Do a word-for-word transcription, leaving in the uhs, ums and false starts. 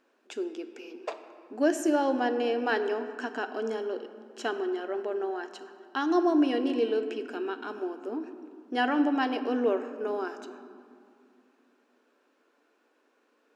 chung' gi piny. Gwesi Wauma ne manyo kaka onyalo chamo Nyarombo nowacho. Ang'o momiyo nililo pi kama amodho? Nyarombo mane oluor nowacho.